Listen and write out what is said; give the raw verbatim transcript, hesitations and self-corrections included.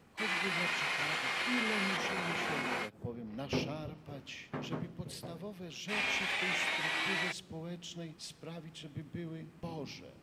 choćby na przykład, ile musimy się, że tak powiem, naszarpać, żeby podstawowe rzeczy w tej strukturze społecznej sprawić, żeby były Boże.